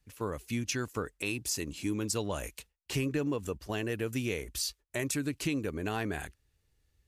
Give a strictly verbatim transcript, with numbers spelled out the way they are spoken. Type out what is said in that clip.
for a future for apes and humans alike. Kingdom of the Planet of the Apes. Enter the kingdom in IMAX.